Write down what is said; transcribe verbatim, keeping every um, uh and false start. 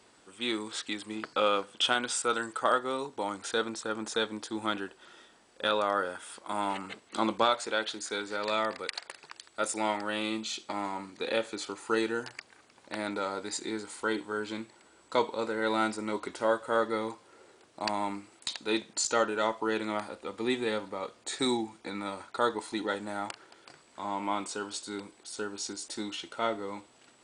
review, excuse me, of China Southern Cargo Boeing seven seven seven two hundred L R F. Um, on the box it actually says L R, but that's long range. Um, the F is for freighter, and uh, this is a freight version. A couple other airlines I know, Qatar Cargo. Um, they started operating, I believe they have about two in the cargo fleet right now, um, on service to services to Chicago.